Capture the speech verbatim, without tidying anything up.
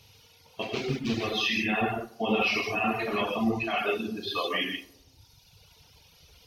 خاطر لباس چیدن، مادر شوهرم کلافمو کرده بود حسابی.